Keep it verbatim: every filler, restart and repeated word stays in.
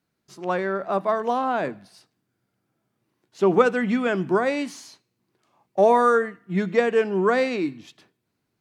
layer of our lives. So whether you embrace or you get enraged,